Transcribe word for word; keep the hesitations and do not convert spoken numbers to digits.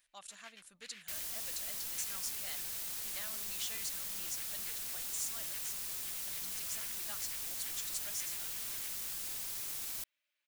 After having forbidden her ever to enter this house again, he now only shows how he is offended by his silence, and it is exactly that, of course, which distresses her.